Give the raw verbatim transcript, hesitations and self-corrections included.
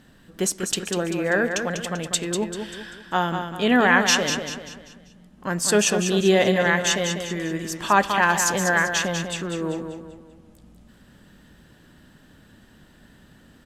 this particular year, twenty twenty-two, um, interaction on social media, interaction through these podcasts, interaction through